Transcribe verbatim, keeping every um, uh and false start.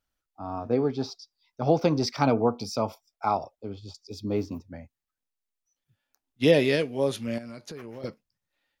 Uh, they were just the whole thing just kind of worked itself out. It was just it's amazing to me. Yeah, yeah, it was, man. I tell you what.